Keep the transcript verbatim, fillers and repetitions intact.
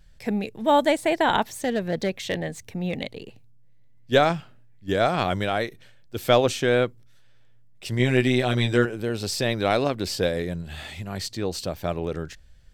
commu- well, they say the opposite of addiction is community. Yeah. Yeah. I mean, I, the fellowship, community, I mean, there, there's a saying that I love to say, and, you know, I steal stuff out of literature.